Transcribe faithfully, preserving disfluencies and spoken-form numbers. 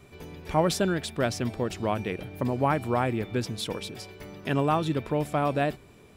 PowerCenter Express imports raw data from a wide variety of business sources and allows you to profile that